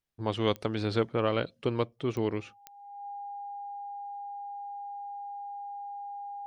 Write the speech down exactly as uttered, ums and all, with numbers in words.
oma suusatamise sõbrale tundmatu suurus.